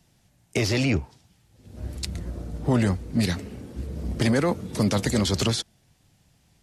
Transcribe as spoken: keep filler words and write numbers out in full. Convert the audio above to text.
es el I U? Julio, mira, primero contarte que nosotros